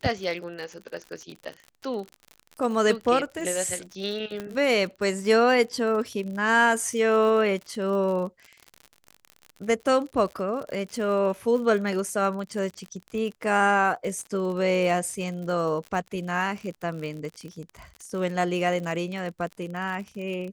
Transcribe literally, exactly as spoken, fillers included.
y algunas otras cositas. Tú, Como ¿tú qué? ¿Le das deportes, al gym? ve, pues yo he hecho gimnasio, he hecho de todo un poco. He hecho fútbol, me gustaba mucho de chiquitica. Estuve haciendo patinaje también de chiquita. Estuve en la Liga de Nariño de patinaje.